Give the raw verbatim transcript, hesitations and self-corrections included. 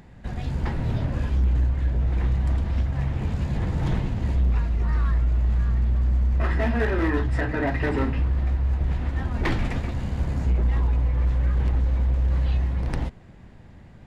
Behajói utca következik.